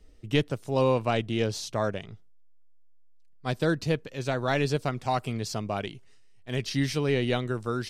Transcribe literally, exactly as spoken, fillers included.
to get the flow of ideas starting. My third tip is I write as if I'm talking to somebody, and it's usually a younger version